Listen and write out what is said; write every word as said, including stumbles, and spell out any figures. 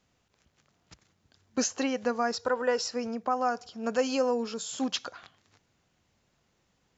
быстрее давай исправляй свои неполадки надоела уже сучка